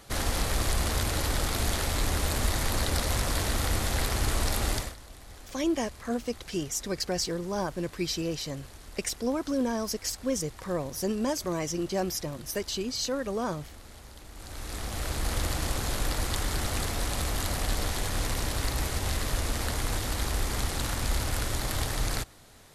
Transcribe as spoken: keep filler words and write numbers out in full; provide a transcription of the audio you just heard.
Find that perfect piece to express your love and appreciation. Explore Blue Nile's exquisite pearls and mesmerizing gemstones that she's sure to love.